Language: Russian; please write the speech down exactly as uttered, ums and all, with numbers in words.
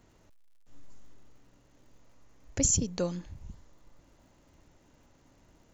посейдон